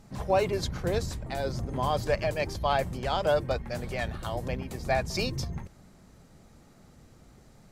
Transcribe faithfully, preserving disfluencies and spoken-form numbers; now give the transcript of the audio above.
quite as crisp as the Mazda M X five Miata, but then again, how many does that seat?